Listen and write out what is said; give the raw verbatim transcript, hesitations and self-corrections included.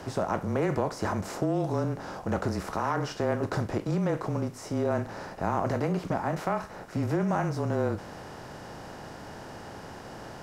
so eine Art Mailbox, Sie haben Foren und da können Sie Fragen stellen und können per E-Mail kommunizieren. Ja, und da denke ich mir einfach, wie will man so eine